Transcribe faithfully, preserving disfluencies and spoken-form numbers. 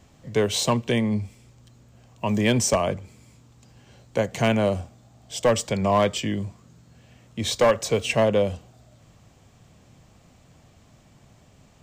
there's something on the inside that kind of starts to gnaw at you. You start to try to